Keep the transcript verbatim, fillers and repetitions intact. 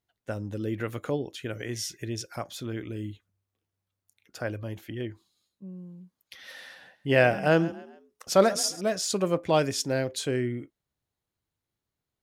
than the leader of a cult. You know, it is it is absolutely tailor-made for you. Mm. Yeah. Um, so let's let's sort of apply this now to